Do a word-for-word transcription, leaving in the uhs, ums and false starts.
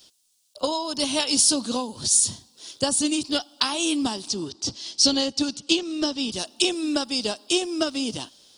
Oh, der Herr ist so groß, dass er nicht nur einmal tut, sondern er tut immer wieder, immer wieder, immer wieder.